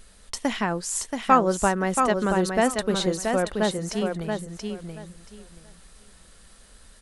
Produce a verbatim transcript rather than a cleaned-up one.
To the house, the house followed by my followed stepmother's by my best stepmother's wishes best for a pleasant, wishes evening. For a pleasant evening.